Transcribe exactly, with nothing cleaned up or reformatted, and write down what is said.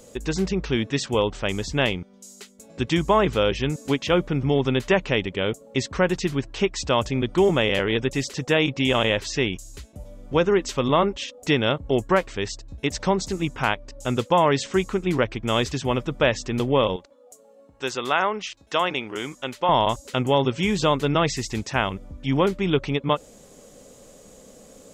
that doesn't include this world-famous name. The Dubai version, which opened more than a decade ago, is credited with kick-starting the gourmet area that is today D I F C. Whether it's for lunch, dinner, or breakfast, it's constantly packed, and the bar is frequently recognized as one of the best in the world. There's a lounge, dining room, and bar, and while the views aren't the nicest in town, you won't be looking at much